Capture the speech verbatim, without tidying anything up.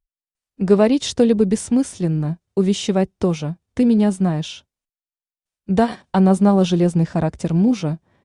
Говорить что-либо бессмысленно, увещевать тоже, ты меня знаешь. Да, она знала железный характер мужа,